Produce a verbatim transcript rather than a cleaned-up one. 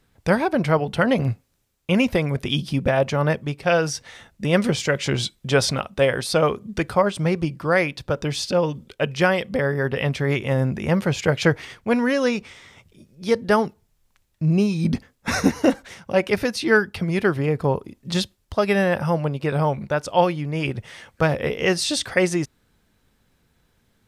they're having trouble turning anything with the E Q badge on it because the infrastructure's just not there. So the cars may be great, but there's still a giant barrier to entry in the infrastructure when really you don't need. Like if it's your commuter vehicle, just plug it in at home when you get home. That's all you need. But it's just crazy.